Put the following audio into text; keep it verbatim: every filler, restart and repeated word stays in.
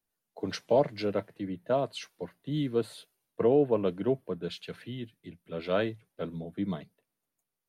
Cun spordscher activitads sportivas prouva la gruppa da S-Chafir il plaschair pel movimaint.